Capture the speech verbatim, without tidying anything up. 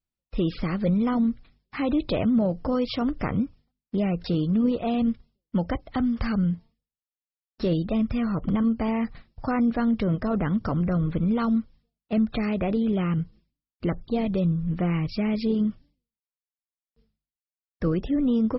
Thị xã Vĩnh Long, hai đứa trẻ mồ côi sống cảnh, gà chị nuôi em, một cách âm thầm. Chị đang theo học năm ba, khoa Anh văn trường cao đẳng cộng đồng Vĩnh Long, em trai đã đi làm, lập gia đình và ra riêng. Tuổi thiếu niên của